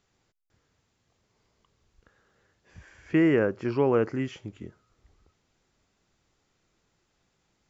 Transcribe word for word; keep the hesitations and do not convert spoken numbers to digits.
фея тяжелой отличники